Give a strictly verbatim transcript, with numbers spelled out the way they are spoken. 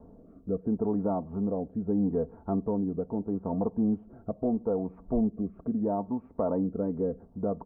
Da Centralidade General de Cisainga, António da Contenção Martins aponta os pontos criados para a entrega da